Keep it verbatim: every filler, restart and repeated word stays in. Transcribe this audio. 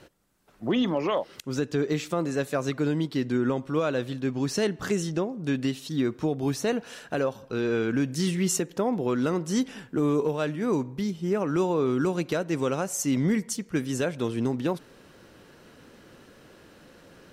Oui, bonjour. Vous êtes échevin des affaires économiques et de l'emploi à la ville de Bruxelles, président de Défi pour Bruxelles. Alors, euh, le dix-huit septembre, lundi, le, aura lieu au Be Here. L'Oreca dévoilera ses multiples visages dans une ambiance